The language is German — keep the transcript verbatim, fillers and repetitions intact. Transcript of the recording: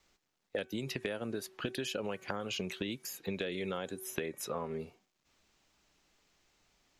Er diente während des Britisch-Amerikanischen Kriegs in der United States Army.